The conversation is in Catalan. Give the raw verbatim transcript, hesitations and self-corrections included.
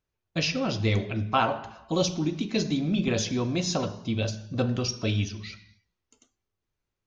Això es deu, en part, a les polítiques d'immigració més selectives d'ambdós països.